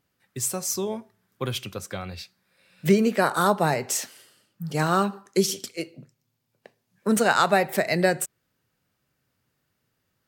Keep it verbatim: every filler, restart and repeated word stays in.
Ist das so oder stimmt das gar nicht? Weniger Arbeit. Ja, ich, unsere Arbeit verändert